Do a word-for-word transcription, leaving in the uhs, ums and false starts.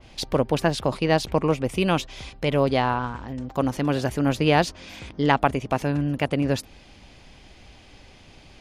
propuestas escogidas por los vecinos, pero ya conocemos desde hace unos días la participación que ha tenido